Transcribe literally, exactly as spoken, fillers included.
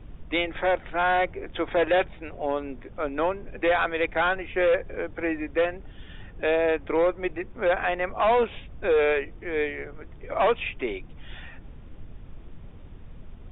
den Vertrag zu verletzen. Und äh, nun der amerikanische äh, Präsident äh, droht mit äh, einem Aus, äh, äh, Ausstieg.